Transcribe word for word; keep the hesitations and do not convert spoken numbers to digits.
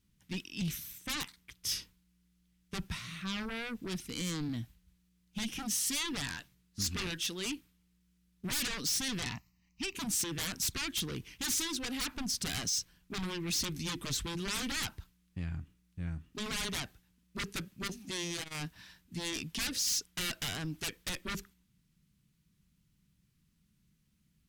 the effect, the power within. He can see that mm-hmm. spiritually. We don't see that. He can see that spiritually. He sees what happens to us when we receive the Eucharist. We light up. Yeah, yeah. We light up with the with the uh, the gifts uh, um, that uh, with